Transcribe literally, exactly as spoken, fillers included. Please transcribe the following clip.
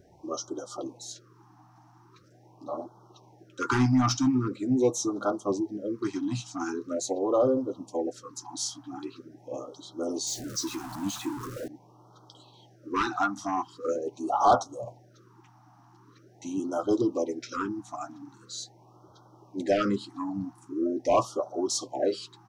was der Fall ist. Na, da kann ich mich auch stundenlang hinsetzen und kann versuchen, irgendwelche Lichtverhältnisse oder irgendwelchen Firlefanz auszugleichen. Äh, ich werde es mit Sicherheit nicht hinkriegen. Weil einfach äh, die Hardware, die in der Regel bei den Kleinen vorhanden ist, gar nicht irgendwo dafür ausreicht,